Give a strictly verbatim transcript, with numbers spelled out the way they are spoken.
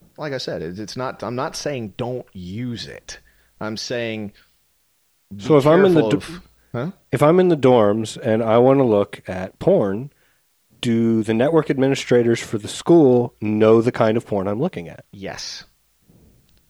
like I said, it's not, I'm not saying don't use it. I'm saying, so if I'm in the, of, huh? if I'm in the dorms and I want to look at porn, do the network administrators for the school know the kind of porn I'm looking at? Yes.